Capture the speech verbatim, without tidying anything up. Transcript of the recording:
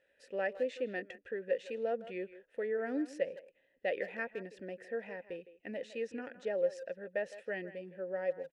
It's likely she meant to prove that she loved you for your own sake, that your happiness makes her happy, and that she is not jealous of her best friend being her rival.